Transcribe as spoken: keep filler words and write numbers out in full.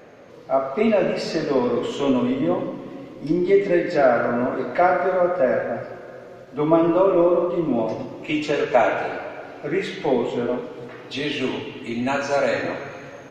Appena disse loro «sono io», indietreggiarono e caddero a terra. Domandò loro di nuovo: «Chi cercate?» Risposero: «Gesù, il Nazareno».